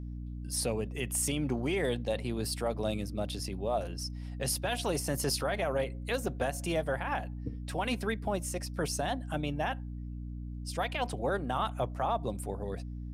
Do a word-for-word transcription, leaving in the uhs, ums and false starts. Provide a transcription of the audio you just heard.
so it, it seemed weird that he was struggling as much as he was, especially since his strikeout rate, it was the best he ever had. twenty-three point six percent. I mean, that strikeouts were not a problem for Horse.